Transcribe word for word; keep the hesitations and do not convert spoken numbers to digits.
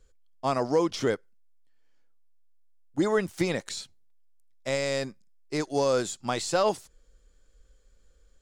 on a road trip. We were in Phoenix, and it was myself,